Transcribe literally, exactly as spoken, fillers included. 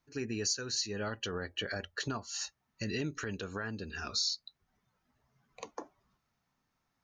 currently the associate art director at Knopf, an imprint of Random House.